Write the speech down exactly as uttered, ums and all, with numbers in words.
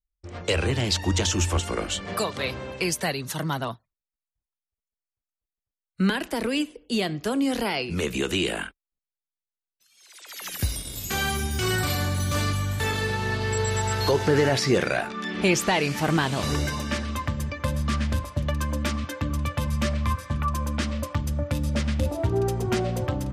Herrera escucha sus fósforos. COPE. Estar informado. Marta Ruiz y Antonio Ray. Mediodía. COPE de la Sierra. Estar informado.